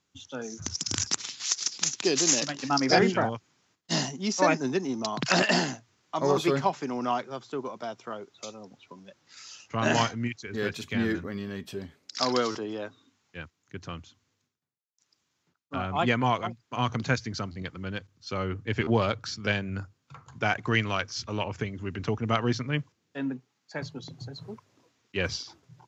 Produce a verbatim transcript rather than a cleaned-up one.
stove. That's good, isn't it? Make your mummy very proud. You sent right. them, didn't you, Mark? I'm oh, going to be coughing all night because I've still got a bad throat, so I don't know what's wrong with it. Try and uh, mute it as yeah, best just you can, mute then. When you need to. I will do, yeah. Yeah, good times. Right, um, I, yeah, Mark, I, I'm, Mark, I'm testing something at the minute, so if it works, then that green lights a lot of things we've been talking about recently. And the test was successful? Yes.